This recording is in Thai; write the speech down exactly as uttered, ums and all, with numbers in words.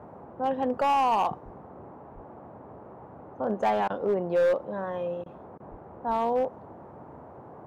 แล้วฉันก็สนใจอย่างอื่นเยอะไงแล้ว